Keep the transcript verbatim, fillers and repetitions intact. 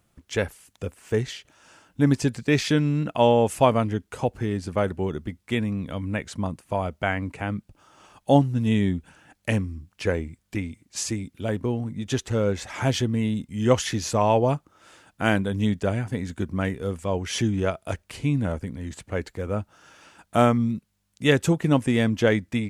Jeff the Fish. Limited edition of five hundred copies available at the beginning of next month via Bandcamp on the new M J D C label. You just heard Hajime Yoshizawa and A New Day. I think he's a good mate of old Shuya Akina. I think they used to play together. Um, yeah, talking of the M J D